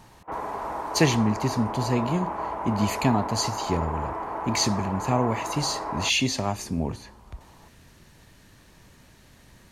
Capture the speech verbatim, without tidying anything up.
D tajmilt i tmeṭṭut-agi i d-yefkan aṭas i tegrawla, i yesbelben tarwiḥt-is d cci-s ɣef tmurt.